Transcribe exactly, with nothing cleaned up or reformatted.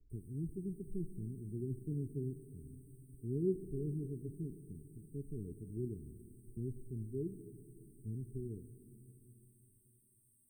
So answers into question is the Western intellectual. There is causes of deflection, separated willing, both from good and correct.